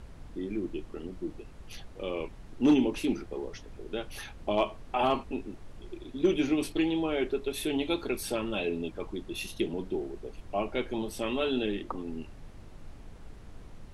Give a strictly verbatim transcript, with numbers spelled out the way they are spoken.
и люди, кроме Путина. Ну, не Максим же Калашников, да? А, а люди же воспринимают это все не как рациональную какую-то систему доводов, а как эмоциональный